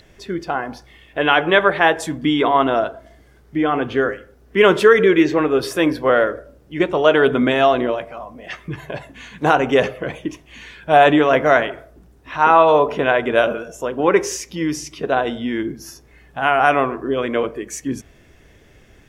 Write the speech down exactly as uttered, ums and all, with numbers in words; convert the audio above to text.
two times, and I've never had to be on a be on a jury. But, you know, jury duty is one of those things where you get the letter in the mail and you're like, oh man, not again, right? Uh, and you're like, all right, how can I get out of this? Like, what excuse could I use? I don't really know what the excuse is.